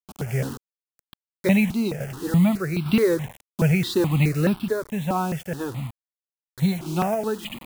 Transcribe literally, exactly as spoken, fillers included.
again. And he did. Remember, he did what he said when he lifted up his eyes to heaven. He acknowledged